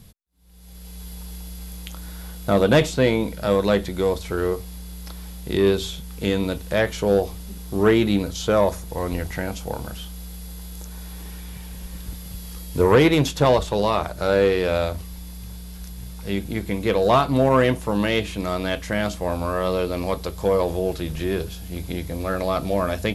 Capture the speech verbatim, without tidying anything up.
Now the next thing I would like to go through is in the actual rating itself on your transformers. The ratings tell us a lot. I, uh, you, you can get a lot more information on that transformer other than what the coil voltage is. You, you can learn a lot more, and I think